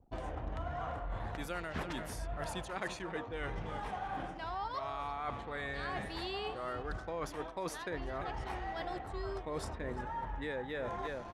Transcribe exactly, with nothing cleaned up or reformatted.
These aren't our seats. Our seats are actually right there. No. Ah, playing. Alright, we're close. We're close, Ting. Uh. Close, Ting. Yeah, yeah, yeah.